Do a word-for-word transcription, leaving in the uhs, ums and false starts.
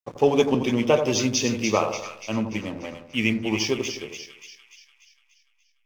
fou de continuïtat desincentivat en un primer moment i d'involució després.